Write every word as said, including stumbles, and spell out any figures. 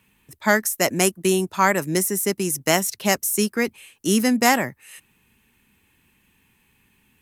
with perks that make being part of Mississippi's best-kept secret even better.